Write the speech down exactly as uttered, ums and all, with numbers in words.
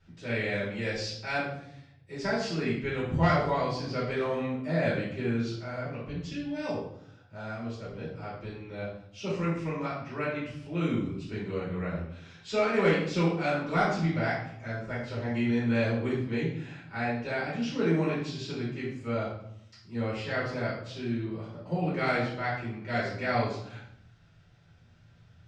J M, yes. Um, it's actually been a quite a while since I've been on air because uh, I've not been too well. Uh, I must admit, I've been uh, suffering from that dreaded flu that's been going around. So anyway, so I'm glad to be back, and thanks for hanging in there with me. And uh, I just really wanted to sort of give, uh, you know, a shout out to all the guys back in, guys and gals